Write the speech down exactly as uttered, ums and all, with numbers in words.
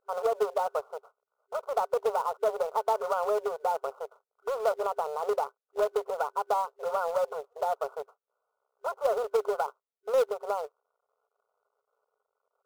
and where they die for sick. Which is that take over as president after the one where they die for sick. This is Jonathan, the leader, where take over after the one where they die for sick. Which year he take over? May twenty-ninth.